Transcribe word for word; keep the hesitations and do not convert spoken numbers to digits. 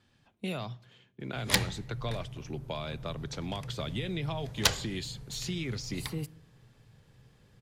Joo. Niin näin ollen sitten kalastuslupaa ei tarvitse maksaa. Jenni Haukio siis siirsi... Si-